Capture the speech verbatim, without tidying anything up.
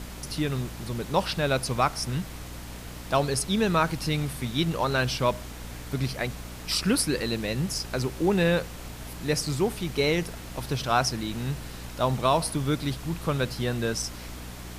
investieren, um somit noch schneller zu wachsen. Darum ist E-Mail-Marketing für jeden Online-Shop wirklich ein Schlüsselelement. Also ohne lässt du so viel Geld auf der Straße liegen. Darum brauchst du wirklich gut konvertierendes